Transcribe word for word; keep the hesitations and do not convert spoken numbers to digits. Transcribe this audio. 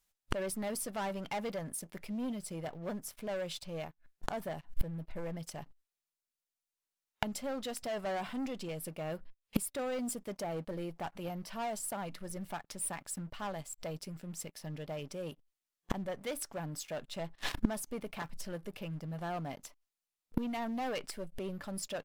There is no surviving evidence of the community that once flourished here, other than the perimeter. Until just over a hundred years ago, historians of the day believed that the entire site was in fact a Saxon palace dating from six hundred A D, and that this grand structure must be the capital of the Kingdom of Elmet. We now know it to have been constructed